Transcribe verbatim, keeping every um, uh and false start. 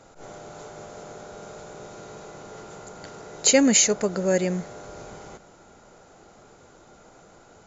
чем еще поговорим